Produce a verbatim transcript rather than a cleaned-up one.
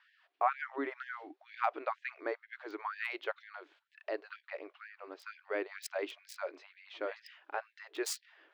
I don't really know what happened. I think maybe because of my age, I kind of ended up getting played on a certain radio station, certain T V shows, and it just